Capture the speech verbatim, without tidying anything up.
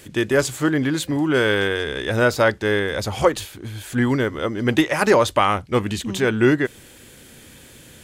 Det, det er selvfølgelig en lille smule, jeg havde sagt, altså højt flyvende, men det er det også bare, når vi diskuterer lykke.